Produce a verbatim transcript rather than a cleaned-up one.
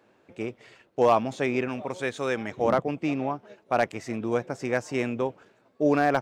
que podamos seguir en un proceso de mejora continua para que sin duda esta siga siendo una de las